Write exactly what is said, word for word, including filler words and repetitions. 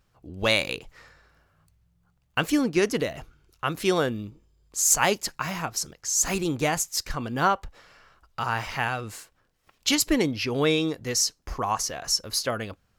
way. I'm feeling good today. I'm feeling psyched. I have some exciting guests coming up. I have just been enjoying this process of starting a